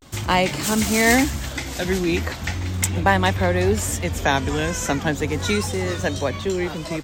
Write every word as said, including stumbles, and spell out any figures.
I come here every week, buy my produce. It's fabulous. Sometimes I get juices. I bought jewelry from people.